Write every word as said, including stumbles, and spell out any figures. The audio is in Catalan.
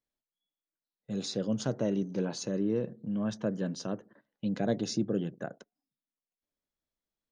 El segon satèl·lit de la sèrie no ha estat llançat encara que sí projectat.